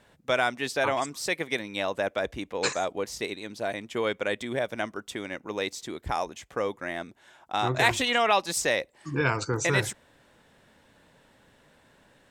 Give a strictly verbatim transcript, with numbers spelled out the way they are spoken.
But I'm just, I don't, I'm sick of getting yelled at by people about what stadiums I enjoy, but I do have a number two, and it relates to a college program. Um, okay. Actually, you know what? I'll just say it. Yeah, I was going to say. And it's